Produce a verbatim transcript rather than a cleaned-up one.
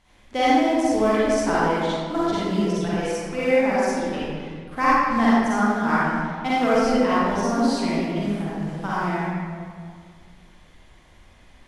Then he explored his cottage, much amused by his queer housekeeping, cracked nuts on the hearth, and roasted apples on a string in front of the fire.